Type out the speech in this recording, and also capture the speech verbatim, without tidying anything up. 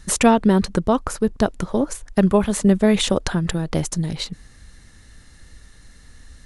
Strad mounted the box, whipped up the horse, and brought us in a very short time to our destination.